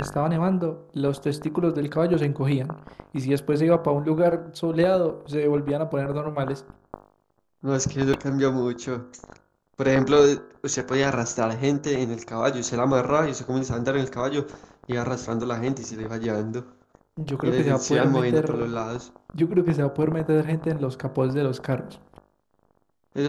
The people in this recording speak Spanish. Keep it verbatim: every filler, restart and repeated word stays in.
estaba nevando, los testículos del caballo se encogían. Y si después se iba para un lugar soleado, se volvían a poner normales. No, es que eso cambió mucho. Por ejemplo, usted podía arrastrar gente en el caballo y se la amarraba y usted comenzaba a andar en el caballo y iba arrastrando a la gente y se le iba llevando. Yo creo que se va a Se poder iban moviendo por meter, los lados. yo creo que se va a poder meter gente en los capots de los carros.